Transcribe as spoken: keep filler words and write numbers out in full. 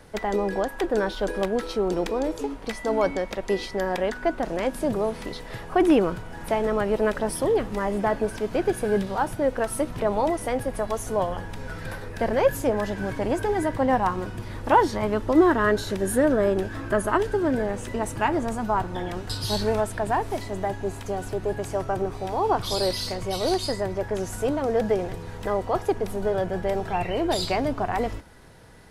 Вітаємо в гості до нашої плавучої улюблениці, прісноводної тропічної рибки тернеці Glowfish. Ходімо! Ця неймовірна красуня має здатність світитися від власної краси в прямому сенсі цього слова. Тернеці можуть бути різними за кольорами – рожеві, помаранчеві, зелені та завжди вони яскраві за забарвленням. Важливо сказати, що здатність світитися у певних умовах у рибки з'явилася завдяки зусиллям людини. Науковці підсадили до ДНК риби гени коралів.